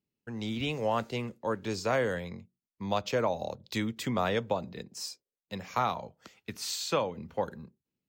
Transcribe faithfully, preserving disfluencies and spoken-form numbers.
For needing, wanting, or desiring much at all due to my abundance, and how it's so important.